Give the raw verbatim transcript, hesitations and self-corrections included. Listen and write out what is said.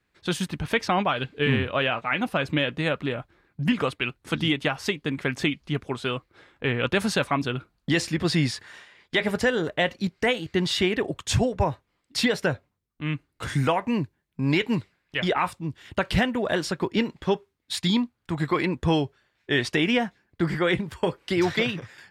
Så jeg synes, det er perfekt samarbejde, mm. øh, og jeg regner faktisk med, at det her bliver vildt godt spil, fordi at jeg har set den kvalitet, de har produceret, øh, og derfor ser jeg frem til det. Yes, lige præcis. Jeg kan fortælle, at i dag, den sjette oktober, tirsdag, mm. klokken nitten ja. i aften, der kan du altså gå ind på Steam, du kan gå ind på øh, Stadia, du kan gå ind på G O G,